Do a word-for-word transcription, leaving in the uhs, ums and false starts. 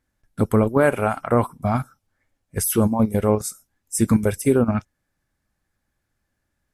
Dopo la guerra, Rohrbach e sua moglie Rose si convertirono al